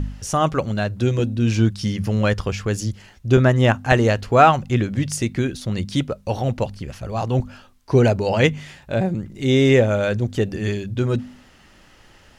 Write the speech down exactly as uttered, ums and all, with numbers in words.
simple, on a deux modes de jeu qui vont être choisis de manière aléatoire et le but c'est que son équipe remporte. Il va falloir donc collaborer euh, et euh, donc il y a deux modes